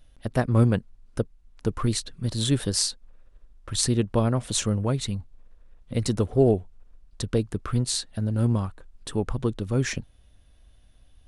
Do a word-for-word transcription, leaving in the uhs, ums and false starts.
At that moment, the, the priest Mentezufis, preceded by an officer in waiting, entered the hall to beg the prince and the nomarch to a public devotion.